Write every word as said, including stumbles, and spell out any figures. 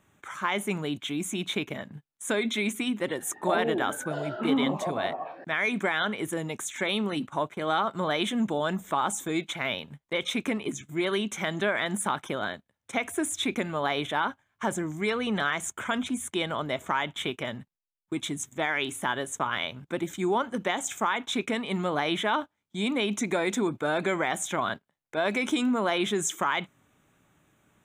surprisingly juicy chicken. So juicy that it squirted us when we bit into it. Mary Brown is an extremely popular Malaysian-born fast food chain. Their chicken is really tender and succulent. Texas Chicken Malaysia has a really nice crunchy skin on their fried chicken, which is very satisfying. But if you want the best fried chicken in Malaysia, you need to go to a burger restaurant. Burger King Malaysia's fried